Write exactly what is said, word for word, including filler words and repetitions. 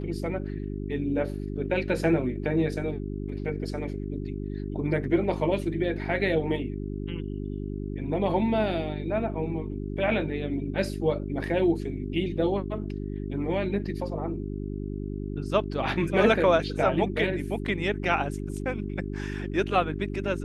طول السنه الا في ثالثه ثانوي، ثانيه ثانوي، ثالثه ثانوي، في الحدود دي كنا كبرنا خلاص ودي بقت حاجه يوميه. مم. انما هم لا لا هم فعلا هي من اسوأ مخاوف الجيل دوت ان هو النت يتفصل عنه بالظبط. عايز اقول لك عامه هو مش اساسا تعليم ممكن بس. ممكن يرجع اساسا يطلع من البيت كده